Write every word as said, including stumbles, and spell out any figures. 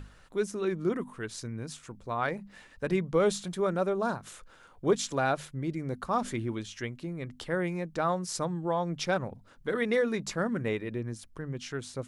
exquisitely ludicrous in this reply that he burst into another laugh, which laugh, meeting the coffee he was drinking and carrying it down some wrong channel, very nearly terminated in his premature suffocation.